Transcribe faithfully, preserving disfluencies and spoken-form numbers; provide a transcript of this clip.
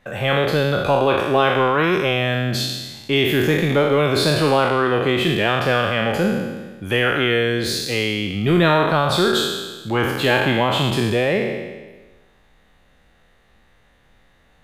Hamilton Public Library, and if you're thinking about going to the Central Library location, downtown Hamilton, there is a noon hour concert with Jackie Washington Day.